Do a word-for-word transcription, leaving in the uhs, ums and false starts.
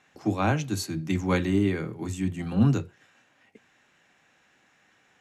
courage de se dévoiler, heu, aux yeux du monde